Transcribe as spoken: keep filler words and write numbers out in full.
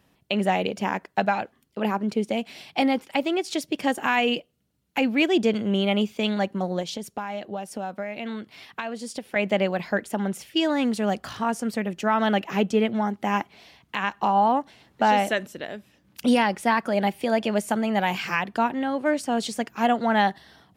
anxiety attack about what happened Tuesday. And it's I think it's just because I I really didn't mean anything like malicious by it whatsoever. And I was just afraid that it would hurt someone's feelings or like cause some sort of drama. And like I didn't want that at all. But it's just sensitive. Yeah, exactly. And I feel like it was something that I had gotten over. So I was just like, I don't want to